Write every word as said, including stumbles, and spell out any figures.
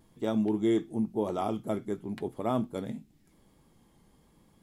क्या मुर्गे उनको हलाल करके तो उनको फराम करें।